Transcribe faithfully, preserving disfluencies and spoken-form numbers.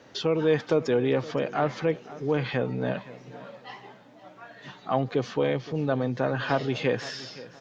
El sucesor de esta teoría fue Alfred Wegener, aunque fue fundamental Harry Hess.